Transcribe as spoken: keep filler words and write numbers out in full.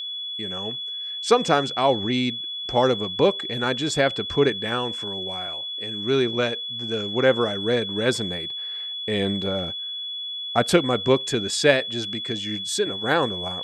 You know, sometimes I'll read part of a book and I just have to put it down for a while and really let the whatever I read resonate. And uh, I took my book to the set just because you're sitting around a lot